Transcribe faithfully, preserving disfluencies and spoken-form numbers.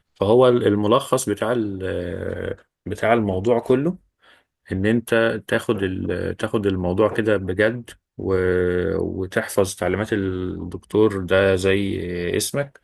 فهو الملخص بتاع ال- بتاع الموضوع كله، ان انت تاخد ال- تاخد الموضوع كده بجد، و... وتحفظ تعليمات الدكتور ده زي اسمك،